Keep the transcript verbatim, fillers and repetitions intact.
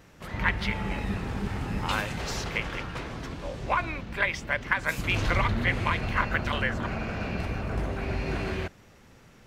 Catching him. I'm escaping to the one place that hasn't been corrupted by capitalism.